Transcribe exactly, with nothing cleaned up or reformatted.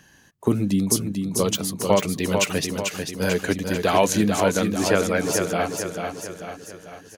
Kundendienst, Kundendienst, deutscher Support und dementsprechend äh, könnt ihr da auf jeden Fall dann sicher sein, dass ihr da